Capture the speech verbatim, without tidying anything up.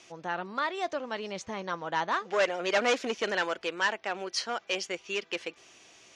¿María Torremarín está enamorada? Bueno, mira, una definición del amor que marca mucho es decir que efectivamente